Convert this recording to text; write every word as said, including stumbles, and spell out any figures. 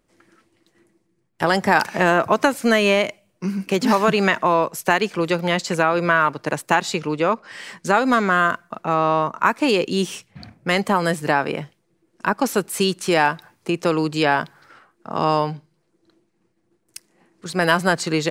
Helenka, otázne je, keď hovoríme o starých ľuďoch, mňa ešte zaujíma, alebo teda starších ľuďoch, zaujíma ma, aké je ich mentálne zdravie. Ako sa cítia títo ľudia? Už sme naznačili, že